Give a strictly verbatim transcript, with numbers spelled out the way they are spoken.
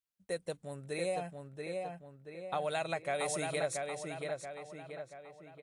te, te pondría, te pondría, te pondría a volar la cabeza y dijeras,